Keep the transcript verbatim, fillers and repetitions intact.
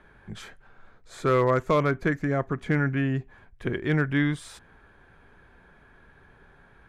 So I thought I'd take the opportunity to introduce